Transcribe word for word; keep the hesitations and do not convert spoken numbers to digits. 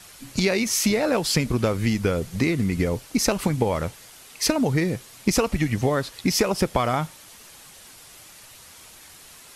E aí, se ela é o centro da vida dele, Miguel, e se ela for embora? E se ela morrer? E se ela pedir o divórcio? E se ela separar?